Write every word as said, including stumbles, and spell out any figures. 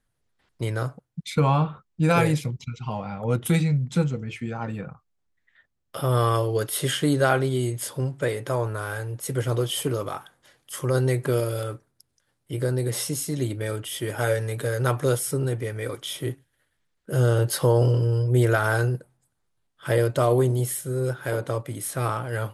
你呢？是吗？意大利对，什么城市好玩啊？我最近正准备去意大利呢。呃，我其实意大利从北到南基本上都去了吧，除了那个一个那个西西里没有去，还有那个那不勒斯那边没有去。呃，从米兰，还有到威尼斯，还有到比萨，然